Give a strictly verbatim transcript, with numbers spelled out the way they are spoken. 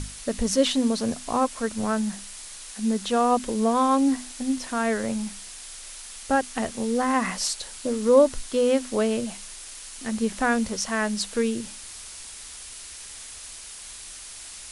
The position was an awkward one, and the job long and tiring. But at last the rope gave way, and he found his hands free.